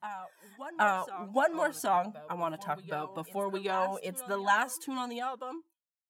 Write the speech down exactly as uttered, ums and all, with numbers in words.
Uh, one more uh, song, one more song I want to talk about before we go. It's the last tune on the album.